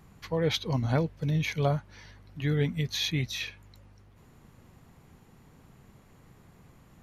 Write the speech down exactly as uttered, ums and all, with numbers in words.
Forest on Hell Peninsula during its siege.